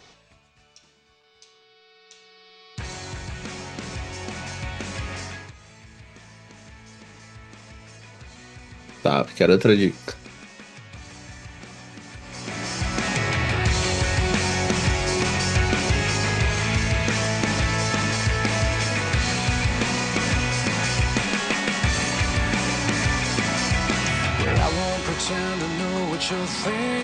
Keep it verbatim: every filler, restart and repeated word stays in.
Tá, quero outra dica. I won't pretend to know what you're thinking.